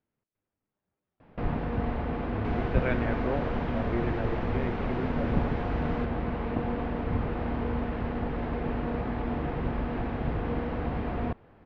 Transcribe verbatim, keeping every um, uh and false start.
Mediterraneako sarbide nagusia itzuli zaio.